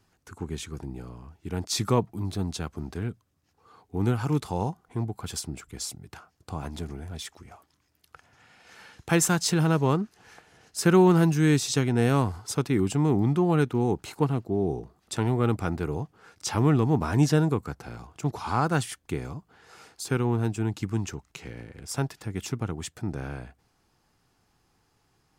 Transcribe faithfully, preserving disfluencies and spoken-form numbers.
듣고 계시거든요. 이런 직업 운전자분들 오늘 하루 더 행복하셨으면 좋겠습니다. 더 안전운행하시고요. 팔사칠일 번 새로운 한 주의 시작이네요. 서디 요즘은 운동을 해도 피곤하고 작년과는 반대로 잠을 너무 많이 자는 것 같아요. 좀 과하다 싶게요. 새로운 한 주는 기분 좋게 산뜻하게 출발하고 싶은데